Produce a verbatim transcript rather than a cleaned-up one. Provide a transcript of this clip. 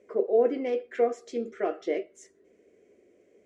coordinate cross-team projects,